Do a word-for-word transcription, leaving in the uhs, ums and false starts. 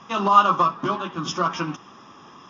A lot of uh, building construction